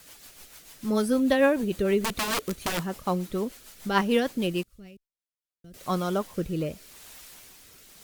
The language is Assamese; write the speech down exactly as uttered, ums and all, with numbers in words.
মজুমদাৰৰ ভিতৰি ভিতৰি উঠি অহা খংটো বাহিৰত নেদেখুৱাই অনলক সুধিলে